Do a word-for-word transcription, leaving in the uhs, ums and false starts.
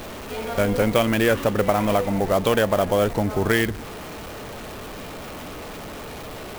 El Ayuntamiento de Almería está preparando la convocatoria para poder concurrir.